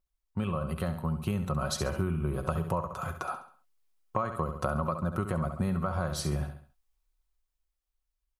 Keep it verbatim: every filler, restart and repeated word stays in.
milloin ikään kuin kiintonaisia hyllyjä tai portaita. Paikoittain ovat ne pykemät niin vähäisiä,